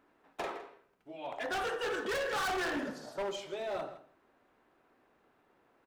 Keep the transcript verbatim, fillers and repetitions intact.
Boah. Ey, das ist, das geht gar nicht! Das ist so schwer.